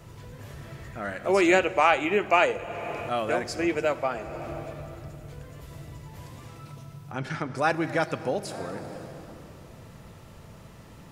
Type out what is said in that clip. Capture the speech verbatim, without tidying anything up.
All right. Oh wait, you had to buy it. You didn't buy it. Oh, that explains. Don't leave without buying it. I'm, I'm glad we've got the bolts for it.